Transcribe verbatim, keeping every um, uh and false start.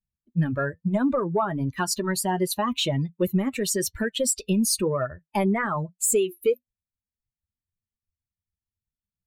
Number number one in customer satisfaction with mattresses purchased in-store. And now, save fifty